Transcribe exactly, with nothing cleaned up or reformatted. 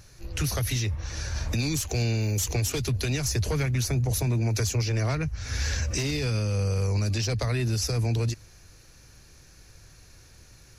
tout sera figé. Et nous, ce qu'on, ce qu'on souhaite obtenir, c'est trois virgule cinq pour cent d'augmentation générale. Et euh, on a déjà parlé de ça vendredi.